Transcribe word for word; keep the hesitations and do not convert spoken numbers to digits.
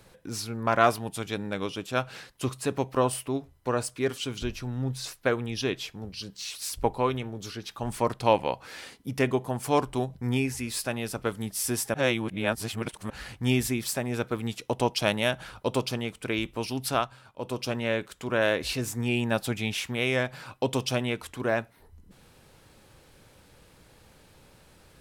z marazmu codziennego życia, co chce po prostu po raz pierwszy w życiu móc w pełni żyć, móc żyć spokojnie, móc żyć komfortowo. I tego komfortu nie jest jej w stanie zapewnić system, nie jest jej w stanie zapewnić otoczenie, otoczenie, które jej porzuca, otoczenie, które się z niej na co dzień śmieje, otoczenie, które